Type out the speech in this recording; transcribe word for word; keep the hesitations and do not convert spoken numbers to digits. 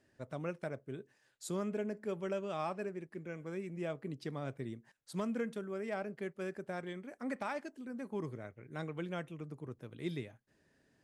தமிழர் தரப்பில் சுமந்திரனுக்கு எவ்வளவு ஆதரவு இருக்கின்ற என்பதை இந்தியாவுக்கு நிச்சயமாக தெரியும். சுமந்திரன் சொல்வதை யாரும் கேட்பதற்கு தயாரில்லை என்று அங்கே தாயகத்திலிருந்தே கூறுகிறார்கள். நாங்கள் வெளிநாட்டிலிருந்து கூறுத்தவில்லை இல்லையா?